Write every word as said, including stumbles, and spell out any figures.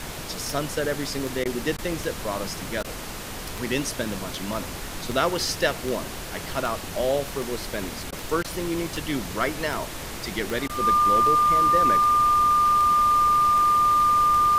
to sunset every single day. We did things that brought us together. We didn't spend a bunch of money. So that was step one. I cut out all frivolous spending. So the first thing you need to do right now to get ready for the global pandemic